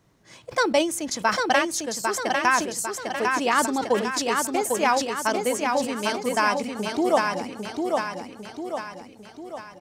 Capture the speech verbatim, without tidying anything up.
E também incentivar também práticas sustentáveis. Foi criada uma política especial para o desenvolvimento da agricultura orgânica.